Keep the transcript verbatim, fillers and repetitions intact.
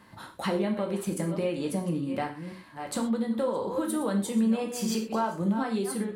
관련법이 제정될 예정입니다. 정부는 또 호주 원주민의 지식과 문화예술을